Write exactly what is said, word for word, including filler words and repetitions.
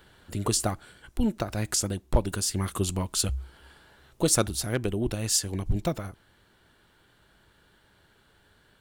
in questa puntata extra del podcast di Marcos Box. Questa sarebbe dovuta essere una puntata